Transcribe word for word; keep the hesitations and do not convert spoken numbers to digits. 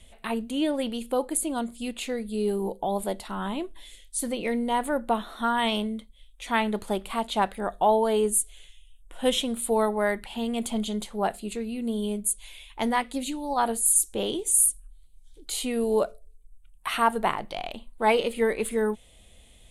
Ideally, be focusing on future you all the time so that you're never behind trying to play catch up. You're always pushing forward, paying attention to what future you needs, and that gives you a lot of space to have a bad day, right? If you're if you're